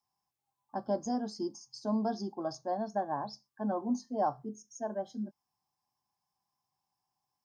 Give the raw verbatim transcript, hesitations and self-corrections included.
Aquests aerocists són vesícules plenes de gas que en alguns feòfits serveixen de filtre.